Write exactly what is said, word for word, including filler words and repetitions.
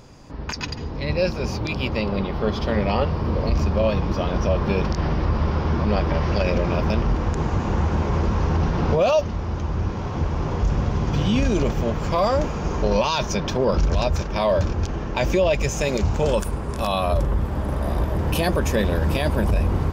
And it does the squeaky thing when you first turn it on, but once the volume's on, it's all good. I'm not going to play it or nothing. Well, beautiful car. Lots of torque, lots of power. I feel like this thing would pull a uh, camper trailer, a camper thing.